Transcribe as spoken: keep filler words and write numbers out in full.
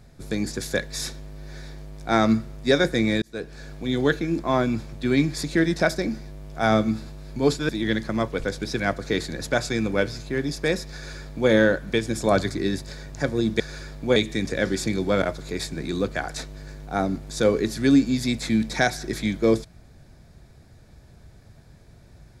things to fix. Um, the other thing is that when you're working on doing security testing, um, most of it that you're going to come up with are specific application, especially in the web security space, where business logic is heavily baked into every single web application that you look at. Um, so it's really easy to test if you go through